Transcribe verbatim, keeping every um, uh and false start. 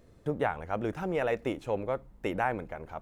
ทุกอย่างนะครับหรือถ้ามีอะไรติชมก็ติได้เหมือนกันครับ